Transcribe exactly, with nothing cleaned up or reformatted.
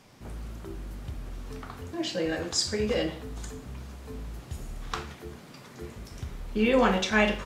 Actually, that looks pretty good. You do want to try to